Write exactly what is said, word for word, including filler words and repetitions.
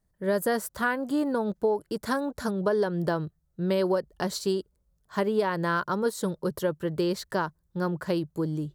ꯔꯥꯖꯁꯊꯥꯟꯒꯤ ꯅꯣꯡꯄꯣꯛ ꯏꯊꯪ ꯊꯪꯕ ꯂꯝꯗꯝ ꯃꯦꯋꯠ ꯑꯁꯤ ꯍꯔꯤꯌꯥꯅꯥ ꯑꯃꯁꯨꯡ ꯎꯠꯇꯔ ꯄ꯭ꯔꯗꯦꯁꯀ ꯉꯝꯈꯩ ꯄꯨꯜꯂꯤ꯫